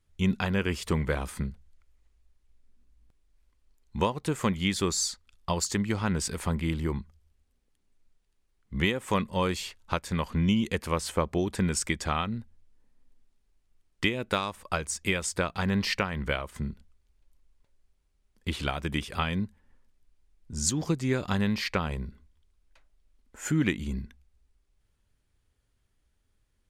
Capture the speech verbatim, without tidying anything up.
in eine Richtung werfen. Worte von Jesus aus dem Johannesevangelium. Wer von euch hat noch nie etwas Verbotenes getan? Der darf als Erster einen Stein werfen. Ich lade dich ein, suche dir einen Stein, fühle ihn.